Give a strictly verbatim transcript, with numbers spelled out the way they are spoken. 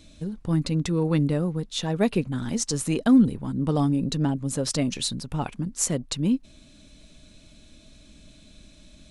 pointing to a window which I recognized as the only one belonging to Mademoiselle Stangerson's apartment, said to me,